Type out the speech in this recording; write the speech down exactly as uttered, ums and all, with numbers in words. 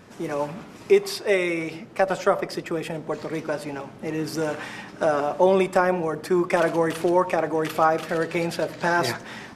You know, it's a catastrophic situation in Puerto Rico, as you know. It is the uh, only time where two Category four, Category five hurricanes have passed. Yeah.